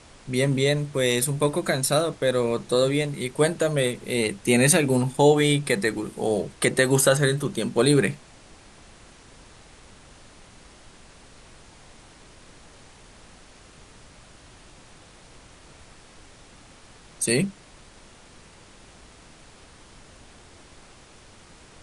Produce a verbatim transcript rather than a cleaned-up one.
Bien, bien, pues un poco cansado, pero todo bien. Y cuéntame, eh, ¿tienes algún hobby que te, gu- o que te gusta hacer en tu tiempo libre? ¿Sí?